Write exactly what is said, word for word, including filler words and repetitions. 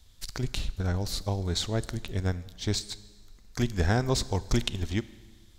click, but I also always right click and then just click the handles or click in the view